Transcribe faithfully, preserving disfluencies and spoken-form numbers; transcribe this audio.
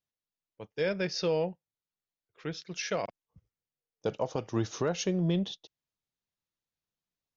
But there they saw a crystal shop that offered refreshing mint tea.